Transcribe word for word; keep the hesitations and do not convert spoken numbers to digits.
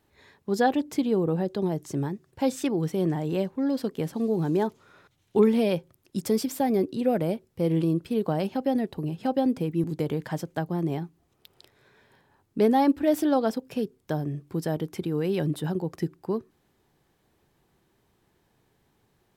모차르트 트리오로 활동하였지만 팔십오 세의 나이에 홀로서기에 성공하며 올해 이천십사 년 일월에 베를린 필과의 협연을 통해 협연 데뷔 무대를 가졌다고 하네요. 메나헴 프레슬러가 속해 있던 모차르트 트리오의 연주 한 곡 듣고